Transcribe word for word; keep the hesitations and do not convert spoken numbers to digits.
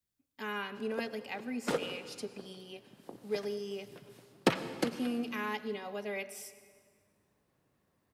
um, you know, at like every stage to be really looking at, you know, whether it's